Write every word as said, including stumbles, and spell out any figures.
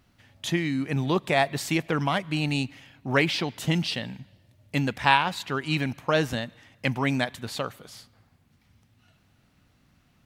to and look at to see if there might be any racial tension in the past or even present and bring that to the surface.